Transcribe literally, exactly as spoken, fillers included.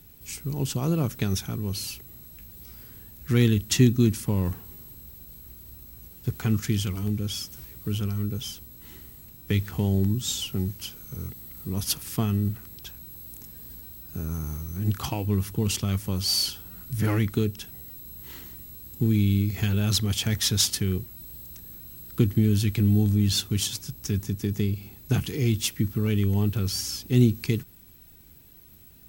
So also other Afghans had was really too good for the countries around us, the neighbors around us. Big homes and uh, lots of fun. And, uh, in Kabul, of course, life was very good. We had as much access to good music and movies, which is the, the, the, the, that age people really want as any kid.